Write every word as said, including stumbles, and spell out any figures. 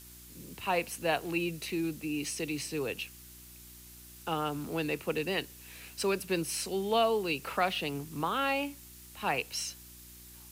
pipes that lead to the city sewage um, when they put it in. So it's been slowly crushing my pipes